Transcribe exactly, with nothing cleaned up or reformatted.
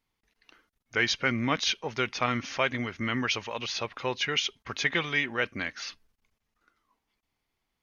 They spend much of their time fighting with members of other subcultures, particularly rednecks.